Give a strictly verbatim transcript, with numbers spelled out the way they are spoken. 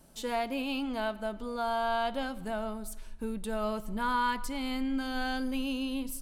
shedding of the blood of those who doth not in the least